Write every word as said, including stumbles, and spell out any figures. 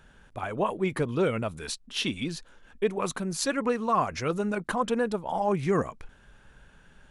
By what we could learn of this cheese, it was considerably larger than the continent of all Europe.